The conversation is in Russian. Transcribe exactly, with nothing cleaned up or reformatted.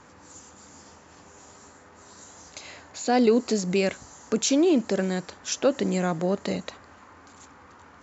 салют сбер почини интернет что то не работает